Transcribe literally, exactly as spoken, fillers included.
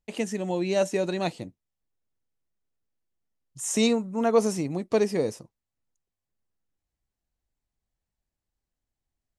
imagen si lo movía hacia otra imagen. Sí, una cosa así, muy parecido a eso.